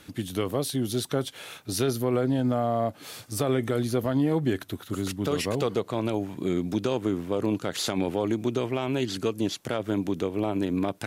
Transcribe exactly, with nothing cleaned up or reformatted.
kupić do was i uzyskać zezwolenie na zalegalizowanie obiektu, który zbudował. Ktoś, kto dokonał budowy w warunkach samowoli budowlanej, zgodnie z prawem budowlanym ma